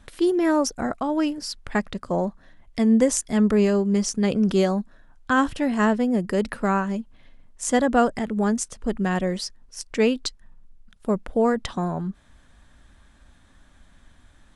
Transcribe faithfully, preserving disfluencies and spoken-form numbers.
Females are always practical, and this embryo Miss Nightingale, after having a good cry, set about at once to put matters straight for poor Tom.